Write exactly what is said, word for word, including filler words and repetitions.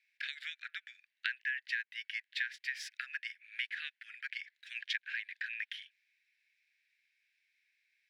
ꯊꯧꯗꯣꯛ ꯑꯗꯨꯕꯨ ꯑꯟꯇꯔꯖꯥꯇꯤꯒꯤ ꯖꯁꯇꯤꯁ ꯑꯃꯗꯤ ꯃꯤꯈꯥ ꯄꯣꯟꯕꯒꯤ ꯈꯣꯡꯆꯠ ꯍꯥꯏꯅ ꯈꯪꯅꯈꯤ꯫